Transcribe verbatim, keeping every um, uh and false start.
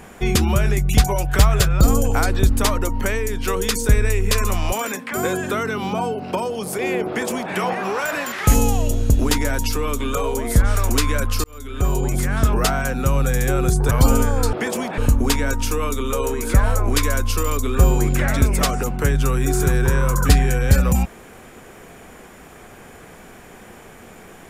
Money keep on calling. I just talked to Pedro, he say they here in the morning. That's thirty more bows in, bitch, we dope running. We got truckloads, we got truckloads, riding on the interstate. Bitch, we we got truckloads, we got truckloads. Just talked to Pedro, he say they'll be here in the morning.